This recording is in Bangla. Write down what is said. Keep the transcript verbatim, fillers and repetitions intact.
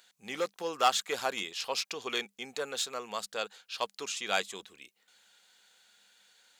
নীলোৎপল দাসকে হারিয়ে ষষ্ঠ হলেন ইন্টারন্যাশনাল মাস্টার সপ্তর্ষি রায়চৌধুরী।